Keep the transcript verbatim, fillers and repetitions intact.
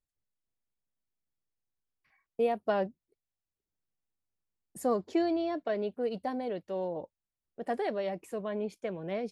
で、やっぱ、そう、急にやっぱ肉炒めると、例えば焼きそばにしてもね、